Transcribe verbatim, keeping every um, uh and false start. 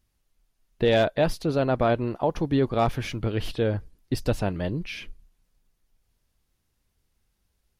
Der erste seiner beiden autobiografischen Berichte "Ist das ein Mensch?